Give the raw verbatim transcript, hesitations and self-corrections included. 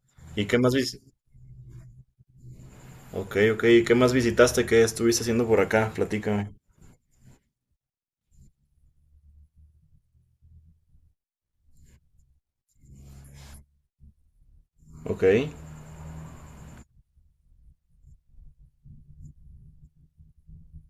¿Y qué más vis- Ok, ok. ¿Y qué más visitaste? ¿Qué estuviste haciendo por acá? Platícame. Ok.